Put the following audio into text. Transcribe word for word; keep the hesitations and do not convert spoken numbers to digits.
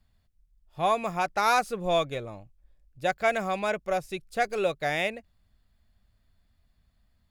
हम हताश भऽ गेलहुँ जखन हमर प्रशिक्षक लोकनि